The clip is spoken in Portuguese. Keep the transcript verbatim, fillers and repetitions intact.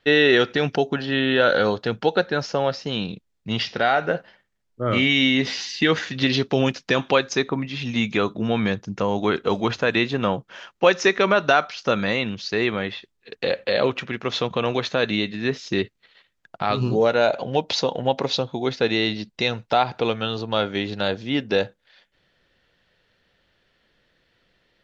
E eu tenho um pouco de. Eu tenho pouca atenção assim em estrada. Ah, E se eu f- dirigir por muito tempo, pode ser que eu me desligue em algum momento. Então eu, go- eu gostaria de não. Pode ser que eu me adapte também, não sei, mas é, é o tipo de profissão que eu não gostaria de exercer. uhum, Agora, uma opção, uma profissão que eu gostaria de tentar pelo menos uma vez na vida